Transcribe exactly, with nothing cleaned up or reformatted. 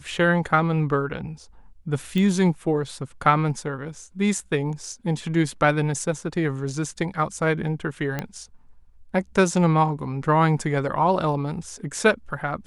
sharing common burdens, the fusing force of common service, these things, introduced by the necessity of resisting outside interference, act as an amalgam, drawing together all elements, except, perhaps,